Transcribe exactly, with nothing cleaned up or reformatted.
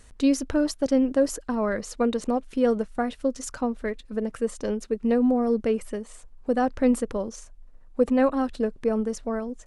Do you suppose that in those hours one does not feel the frightful discomfort of an existence with no moral basis, without principles, with no outlook beyond this world?